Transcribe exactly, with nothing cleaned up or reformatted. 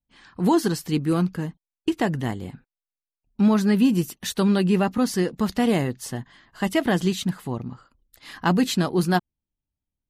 возраст ребенка и так далее. Можно видеть, что многие вопросы повторяются, хотя в различных формах. Обычно, узнав